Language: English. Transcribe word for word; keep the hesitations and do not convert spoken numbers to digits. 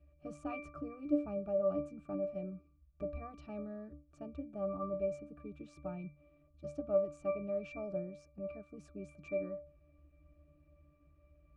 his sights clearly defined by the lights in front of him. The paratimer centered them on the base of the creature's spine, just above its secondary shoulders, and carefully squeezed the trigger.